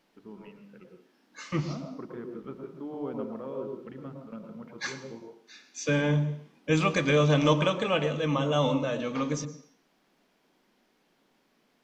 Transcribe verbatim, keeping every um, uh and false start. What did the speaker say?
estuvo bien feliz. ¿Ah? Porque pues, estuvo enamorado de su prima durante mucho tiempo. Sí, es lo que te digo, o sea, no creo que lo haría de mala onda, yo creo que sí